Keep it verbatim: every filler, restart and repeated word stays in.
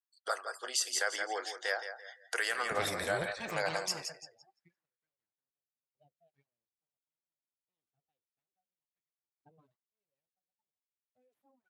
Bad Bunny seguirá vivo el G T A, pero ya no le va a generar una ganancia.